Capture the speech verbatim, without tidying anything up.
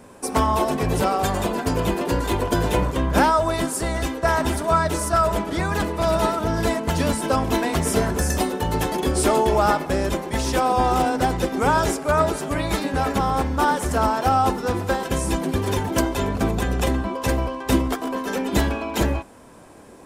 Small guitar. How is it that his wife's so beautiful? It just don't make sense. So I better be sure that the grass grows greener on my side of the fence.